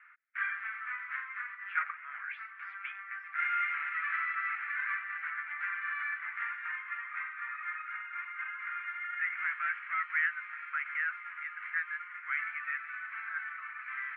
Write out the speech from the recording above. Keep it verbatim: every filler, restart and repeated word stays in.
Chuck Norris speaks. Thank you very much, Rob Rand. This is my guest, independent writing and editing professional.